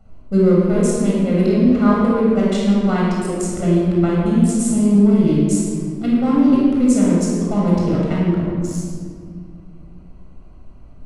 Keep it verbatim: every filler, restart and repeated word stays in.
We will first make evident how the reflection of light is explained by these same waves, and why it preserves equality of angles.